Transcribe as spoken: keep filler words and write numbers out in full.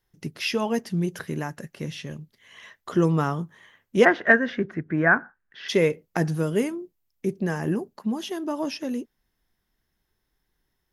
תקשורת מתחילת הקשר. כלומר, יש איזושהי ציפייה שהדברים יתנהלו כמו שהם בראש שלי.